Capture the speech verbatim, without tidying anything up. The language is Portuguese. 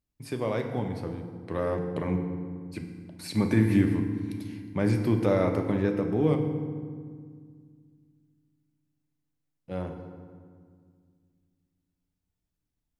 E você vai lá e come, sabe? Pra, pra não, tipo, se manter vivo. Mas e tu, tá, tá com a dieta boa? Ah,